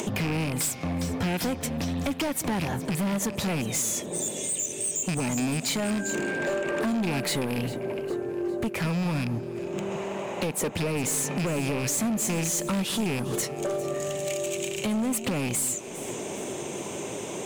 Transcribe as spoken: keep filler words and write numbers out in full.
careers. Perfect? It gets better. There's a place where nature and luxury become one. It's a place where your senses are healed. In this place,